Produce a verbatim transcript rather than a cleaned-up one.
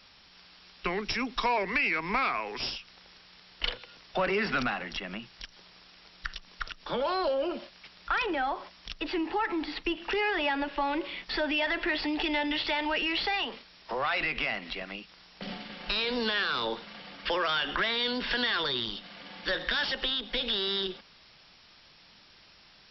Don't you call me a mouse. What is the matter, Jimmy? Hello? I know. It's important to speak clearly on the phone so the other person can understand what you're saying. Right again, Jimmy. And now, for our grand finale, the Gossipy Piggy.